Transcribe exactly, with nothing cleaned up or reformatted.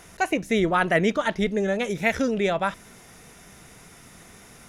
ก็สิบสี่วันแต่นี่ก็อาทิตย์นึงแล้วไงอีกแค่ครึ่งเดียวปะ